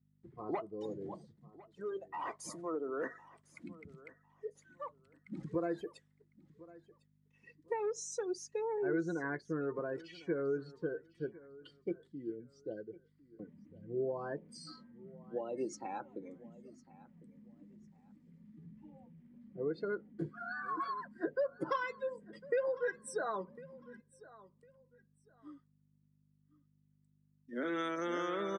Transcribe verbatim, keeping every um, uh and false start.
possibilities. What, what, what? You're an axe murderer. Axe murderer. But I. But I. That was so scary. I was an axe murderer, but I chose to to kick you instead. What? What is happening? What is happening? What is happening? I wish I would. The pie just killed itself. Killed itself. Killed itself. Yeah.